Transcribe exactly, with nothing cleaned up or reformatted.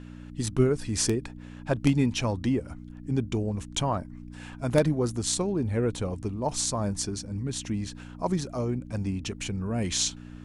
His birth, he said, had been in Chaldea, in the dawn of time, and that he was the sole inheritor of the lost sciences and mysteries of his own and the Egyptian race.